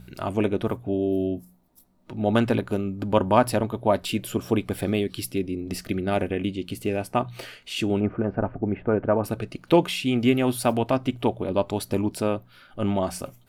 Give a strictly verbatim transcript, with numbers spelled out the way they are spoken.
a avut legătură cu momentele când bărbații aruncă cu acid sulfuric pe femei, o chestie din discriminare, religie, chestie de asta, și un influencer a făcut mișto de treaba asta pe TikTok și indienii au sabotat TikTok-ul, i-au dat o steluță în masă.